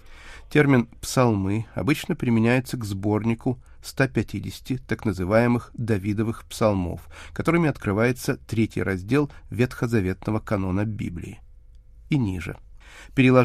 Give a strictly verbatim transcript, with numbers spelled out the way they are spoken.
Термин «псалмы» обычно применяется к сборнику ста пятидесяти так называемых Давидовых псалмов, которыми открывается третий раздел ветхозаветного канона Библии. И ниже. Переложение